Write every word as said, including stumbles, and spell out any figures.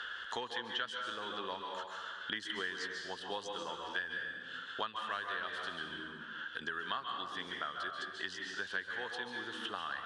Caught him just below the lock, leastways what was the lock then, one Friday afternoon, and the remarkable thing about it is that I caught him with a fly.